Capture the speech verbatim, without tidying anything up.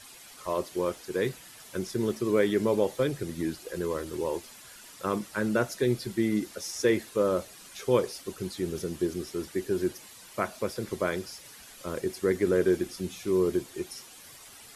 cards work today, and similar to the way your mobile phone can be used anywhere in the world. Um, and that's going to be a safer choice for consumers and businesses because it's backed by central banks, uh, it's regulated, it's insured, it, it's